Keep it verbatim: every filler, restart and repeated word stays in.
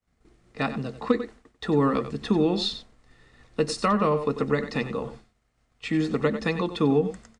gotten a quick tour of the tools. Let's start off with the rectangle. Choose the rectangle tool